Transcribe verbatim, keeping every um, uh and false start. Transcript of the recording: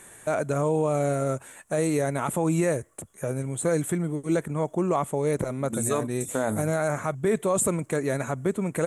لا ده هو اي يعني عفويات، يعني المسا... الفيلم بيقول لك ان هو كله عفويات عامه بالظبط يعني. فعلا. انا حبيته اصلا من ك... يعني حبيته من كلام